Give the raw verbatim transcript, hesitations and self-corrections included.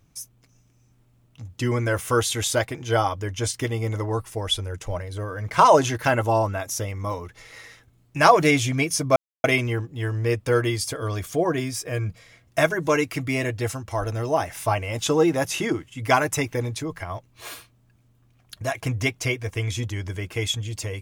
doing their first or second job. They're just getting into the workforce in their twenties, or in college, you're kind of all in that same mode. Nowadays, you meet somebody in your, your mid thirties to early forties, and everybody can be at a different part in their life. Financially, that's huge. You got to take that into account. That can dictate the things you do, the vacations you take,